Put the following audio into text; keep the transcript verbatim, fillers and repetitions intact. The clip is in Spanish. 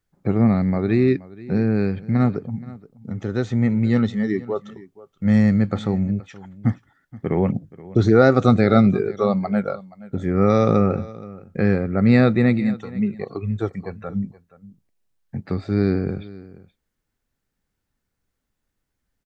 Perdona, en Madrid, eh, menos de- entre tres y mi- millones y medio y cuatro. Me, me he pasado mucho. Pero bueno, tu ciudad es bastante grande, de todas maneras. Tu ciudad, eh, la mía tiene quinientos mil o quinientos cincuenta mil. Entonces,